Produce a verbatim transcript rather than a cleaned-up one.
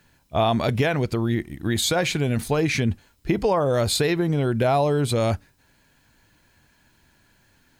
Um, again, with the re- recession and inflation, people are uh, saving their dollars. Uh,